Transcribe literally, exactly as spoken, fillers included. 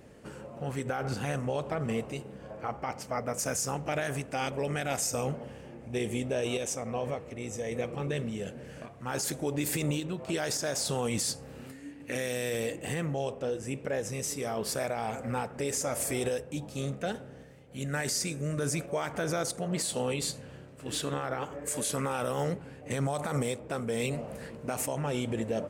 convidados remotamente a participar da sessão para evitar aglomeração devido aí a essa nova crise aí da pandemia. Mas ficou definido que as sessões é, remotas e presencial será na terça-feira e quinta, e nas segundas e quartas as comissões funcionarão, funcionarão remotamente também da forma híbrida.